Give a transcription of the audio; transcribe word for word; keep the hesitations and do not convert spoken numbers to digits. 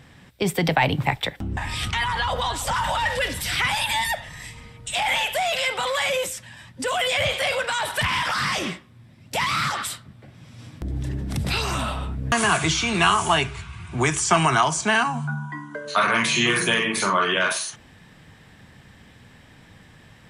is the dividing factor. And I don't want someone with hated anything in police doing anything with my family. Get out! I'm out. Is she not, like, with someone else now? I think she is dating somebody, yes.